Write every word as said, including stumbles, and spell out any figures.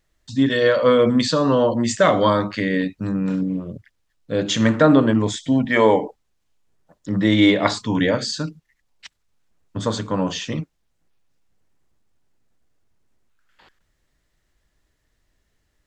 dire, eh, mi sono, mi stavo anche mh, eh, cimentando nello studio di Asturias, non so se conosci.